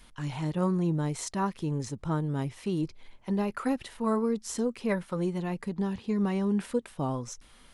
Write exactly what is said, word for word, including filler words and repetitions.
I had only my stockings upon my feet, and I crept forward so carefully that I could not hear my own footfalls.